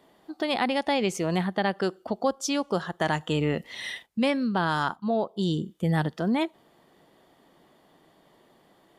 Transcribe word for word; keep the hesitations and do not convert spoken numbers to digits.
本当にありがたいですよね。働く、心地よく働ける。メンバーもいいってなるとね。